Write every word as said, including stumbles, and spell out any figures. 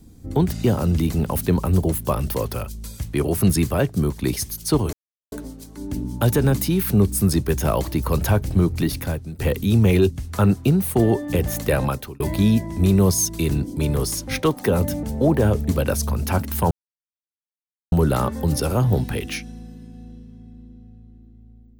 und Ihr Anliegen auf dem Anrufbeantworter. Wir rufen Sie baldmöglichst zurück. Alternativ nutzen Sie bitte auch die Kontaktmöglichkeiten per E-Mail an info at dermatologie in Stuttgart oder über das Kontaktformular unserer Homepage.